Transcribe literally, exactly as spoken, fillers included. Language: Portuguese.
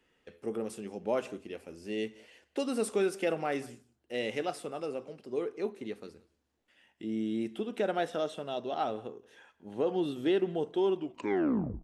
programação de robótica eu queria fazer. Todas as coisas que eram mais é, relacionadas ao computador eu queria fazer. E tudo que era mais relacionado a ah, vamos ver o motor do carro.